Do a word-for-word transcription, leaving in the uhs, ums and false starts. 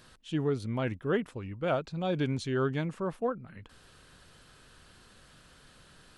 She was mighty grateful, you bet, and I didn't see her again for a fortnight.